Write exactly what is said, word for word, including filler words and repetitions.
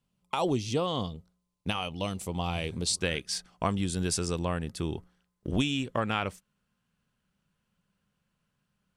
I was young. Now I've learned from my mistakes, or I'm using this as a learning tool. We are not a